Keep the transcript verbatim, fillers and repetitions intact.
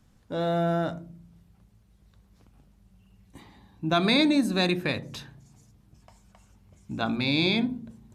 uh, the mane is very fat. The mane